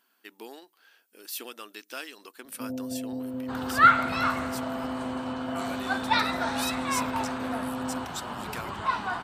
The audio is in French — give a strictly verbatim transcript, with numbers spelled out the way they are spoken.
Et bon, euh, si on va dans le détail, on doit quand même faire attention. Et puis, bon, si on va aller